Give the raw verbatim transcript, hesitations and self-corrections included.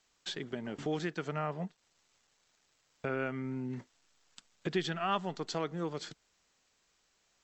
Ik ben uh, voorzitter vanavond. Um, het is een avond, dat zal ik nu al wat vertellen.